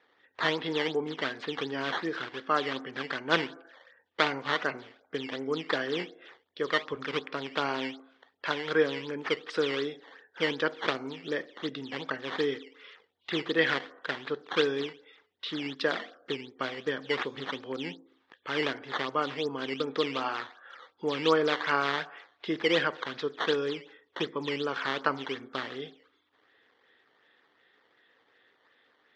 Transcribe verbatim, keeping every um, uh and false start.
ทั้งที่ยังบ่มีการเซ็นสัญญาซื้อขายไฟฟ้าอย่างเป็นทางการนั้นต่างพากันเป็นกังวลใจเกี่ยวกับผลกระทบต่างๆทั้งเรื่องเงินชดเชยเงินจัดสรรและที่ดินทำการเกษตรที่จะได้รับการชดเชยที่จะเป็นไปแบบบ่สมเหตุสมผลภายหลังที่ชาวบ้านรู้มาในเบื้องต้นว่าหัวหน่วยราคาที่จะได้รับการชดเชยถูกประเมินราคาต่ำเกินไป